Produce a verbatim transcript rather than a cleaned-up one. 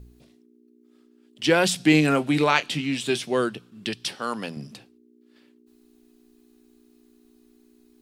Just being, and we like to use this word, determined.